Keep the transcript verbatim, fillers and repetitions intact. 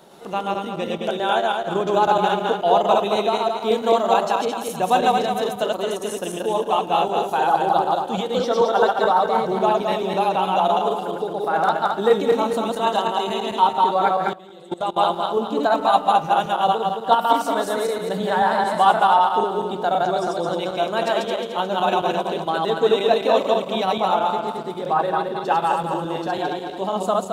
प्रधानमंत्री गरीब कल्याण रोजगार अभियान को और बल मिलेगा। केंद्र और राज्य के इस डबल डिवीजन से उत्तर प्रदेश के श्रमिकों और कामगारों को फायदा होगा। तो ये तो चलो अलग की बात है, होगा कि नहीं होगा कामगारों और श्रमिकों को फायदा, लेकिन हम समझना चाहते हैं कि आपके द्वारा उनकी तरफ आपका ध्यान अब काफी समय से नहीं आया है। इस बार आपको उनकी तरफ जो है संबोधन करना चाहिए आंगनबाड़ी बहनों के मादे को लेकर के और उनकी यहाँ पर आर्थिक स्थिति के बारे में जागरूक होने चाहिए। तो हम सब